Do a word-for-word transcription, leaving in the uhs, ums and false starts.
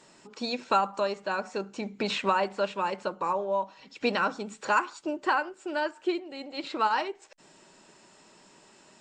Stiefvater ist auch so typisch Schweizer, Schweizer Bauer. Ich bin auch ins Trachtentanzen als Kind in die Schweiz.